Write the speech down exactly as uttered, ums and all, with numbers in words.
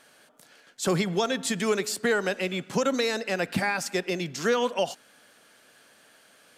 So he wanted to do an experiment, and he put a man in a casket, and he drilled a